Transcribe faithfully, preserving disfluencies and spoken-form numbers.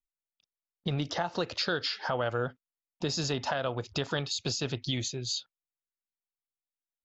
In the Catholic Church, however, this is a title with different specific uses.